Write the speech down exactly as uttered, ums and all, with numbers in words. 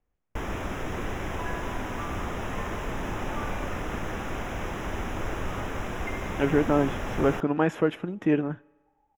É verdade. Você vai ficando mais forte pro inteiro, né?